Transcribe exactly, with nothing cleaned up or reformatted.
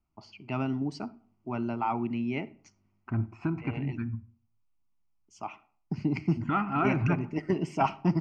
مصر، جبل موسى ولا العوينيات؟ كانت سانت كاترين آه، تقريبا. صح. صح؟ اه. هي كانت صح.